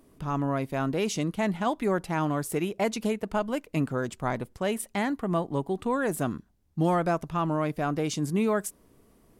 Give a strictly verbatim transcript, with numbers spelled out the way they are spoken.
Pomeroy Foundation can help your town or city educate the public, encourage pride of place, and promote local tourism. More about the Pomeroy Foundation's New York